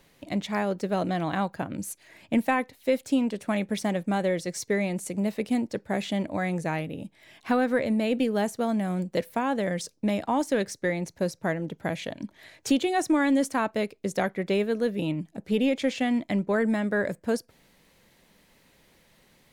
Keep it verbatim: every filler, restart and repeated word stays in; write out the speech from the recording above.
and child developmental outcomes. In fact, fifteen to twenty percent of mothers experience significant depression or anxiety. However, it may be less well known that fathers may also experience postpartum depression. Teaching us more on this topic is Doctor David Levine, a pediatrician and board member of Postpartum